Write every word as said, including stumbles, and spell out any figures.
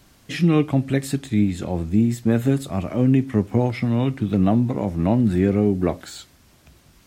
Additional complexities of these methods are only proportional to the number of non-zero blocks.